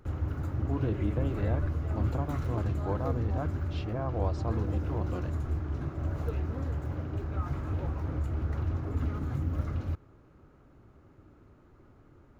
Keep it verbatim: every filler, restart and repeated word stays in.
Gure bidaideak kontrabandoaren gorabeherak xehago azaldu ditu ondoren.